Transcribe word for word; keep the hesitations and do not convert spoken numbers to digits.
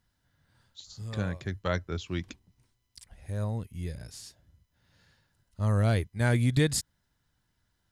So, kind of kick back this week. Hell yes. All right. Now, you did